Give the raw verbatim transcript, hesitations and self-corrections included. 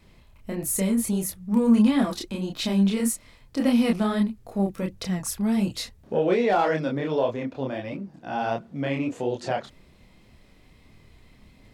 and says he's ruling out any changes to the headline corporate tax rate. Well, we are in the middle of implementing uh, meaningful tax